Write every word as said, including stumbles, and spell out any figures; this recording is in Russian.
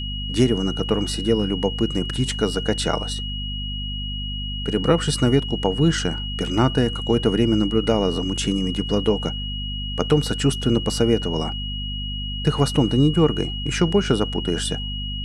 Дерево, на котором сидела любопытная птичка, закачалось. Перебравшись на ветку повыше, пернатая какое-то время наблюдала за мучениями диплодока. Потом сочувственно посоветовала: «Ты хвостом-то не дергай, еще больше запутаешься.